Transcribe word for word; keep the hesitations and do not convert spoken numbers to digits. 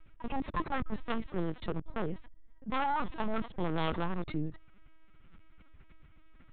I can specify precisely as to the place, bar off and restful loud latitude.